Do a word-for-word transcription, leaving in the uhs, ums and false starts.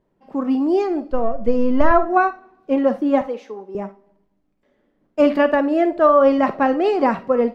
escurrimiento del agua en los días de lluvia. El tratamiento en las palmeras por el